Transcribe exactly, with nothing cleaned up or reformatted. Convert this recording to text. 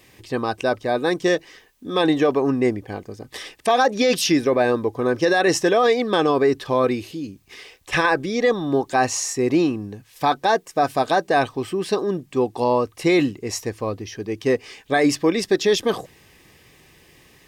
فکر مطلب کردن که من اینجا به اون نمیپردازم. فقط یک چیز رو بیان بکنم که در اصطلاح این منابع تاریخی تعبیر مقصرین فقط و فقط در خصوص اون دو قاتل استفاده شده که رئیس پلیس به چشم